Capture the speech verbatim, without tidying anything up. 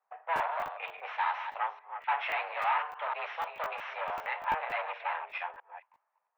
Dopo il disastro, facendo atto di sottomissione al re di Francia.